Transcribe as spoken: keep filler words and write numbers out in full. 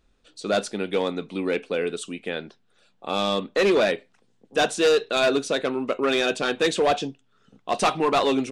So that's going to go on the Blu-ray player this weekend. Um, anyway, that's it. Uh, it looks like I'm running out of time. Thanks for watching. I'll talk more about Logan's